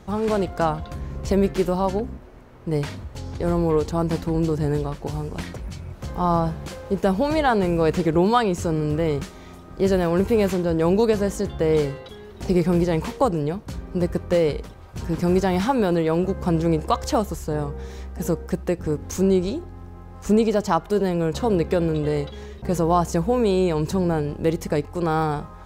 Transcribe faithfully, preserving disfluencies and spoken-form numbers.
한 거니까 재밌기도 하고 네 여러모로 저한테 도움도 되는 것 같고 한 것 같아요. 아 일단 홈이라는 거에 되게 로망이 있었는데 예전에 올림픽 예선전 영국에서 했을 때 되게 경기장이 컸거든요. 근데 그때 그 경기장의 한 면을 영국 관중이 꽉 채웠었어요. 그래서 그때 그 분위기? 분위기 자체 압도되는 걸 처음 느꼈는데 그래서 와 진짜 홈이 엄청난 메리트가 있구나